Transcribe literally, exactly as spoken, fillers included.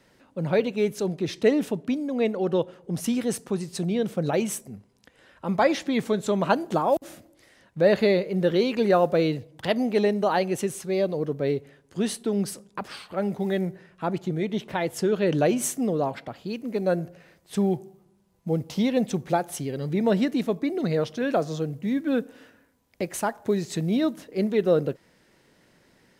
Und heute geht es um Gestellverbindungen oder um sicheres Positionieren von Leisten. Am Beispiel von so einem Handlauf, welche in der Regel ja bei Treppengeländer eingesetzt werden oder bei Brüstungsabschrankungen, habe ich die Möglichkeit, solche Leisten oder auch Stacheten genannt, zu montieren, zu platzieren. Und wie man hier die Verbindung herstellt, also so ein Dübel exakt positioniert, entweder in der